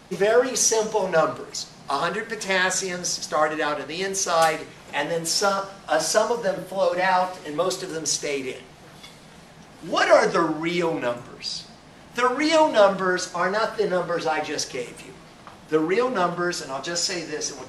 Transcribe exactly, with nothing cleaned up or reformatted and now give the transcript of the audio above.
Very simple numbers. one hundred potassiums started out on the inside, and then some, uh, some of them flowed out, and most of them stayed in. What are the real numbers? The real numbers are not the numbers I just gave you. The real numbers, and I'll just say this, and we'll